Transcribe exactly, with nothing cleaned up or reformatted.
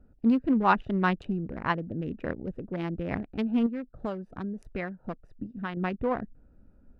And you can wash in my chamber," added the Major, with a grand air, "and hang your clothes on the spare hooks behind my door."